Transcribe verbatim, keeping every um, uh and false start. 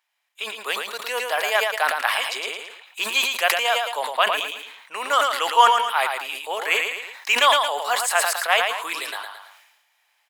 ᱤᱧ ᱵᱟᱹᱧ ᱯᱟᱹᱛᱭᱟᱹᱣ ᱫᱟᱲᱮᱭᱟᱜ ᱠᱟᱱ ᱛᱟᱦᱮᱸ ᱡᱮ ᱤᱧᱤᱡ ᱜᱟᱛᱮᱭᱟᱜ ᱠᱳᱢᱯᱟᱱᱤ ᱱᱩᱱᱟᱹᱜ ᱞᱚᱜᱚᱱ ᱟᱭ ᱯᱤ ᱳ ᱨᱮ ᱛᱤᱱᱟᱹᱜ ᱳᱵᱷᱟᱨ ᱥᱟᱵᱥᱠᱨᱟᱭᱤᱵ ᱦᱩᱭ ᱞᱮᱱᱟ।